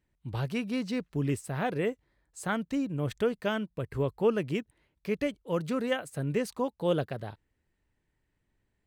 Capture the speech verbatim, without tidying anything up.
ᱵᱷᱟᱜᱮ ᱜᱮ ᱡᱮ ᱯᱩᱞᱤᱥ ᱥᱟᱦᱟᱨ ᱨᱮ ᱥᱟᱹᱱᱛᱤ ᱱᱚᱥᱴᱚᱭ ᱠᱟᱱ ᱯᱟᱹᱴᱷᱣᱟᱹ ᱠᱚ ᱞᱟᱹᱜᱤᱫ ᱠᱮᱴᱮᱡ ᱚᱨᱡᱚ ᱨᱮᱭᱟᱜ ᱥᱟᱸᱫᱮᱥ ᱠᱚ ᱠᱳᱞ ᱟᱠᱟᱫᱟ ᱾